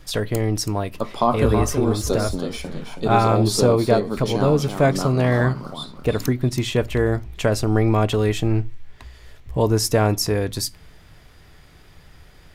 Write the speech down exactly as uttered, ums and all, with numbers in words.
start hearing some like aliasing and stuff. Um, so we got a couple of those effects on there. Get a frequency shifter, try some ring modulation, pull this down to just